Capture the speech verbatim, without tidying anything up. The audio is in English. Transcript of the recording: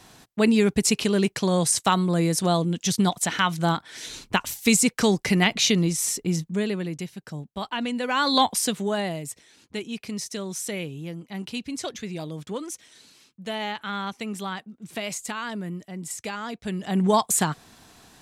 when you're a particularly close family as well, just not to have that that physical connection is is really, really difficult. But I mean, there are lots of ways that you can still see and, and keep in touch with your loved ones. There are things like FaceTime and, and Skype and, and WhatsApp.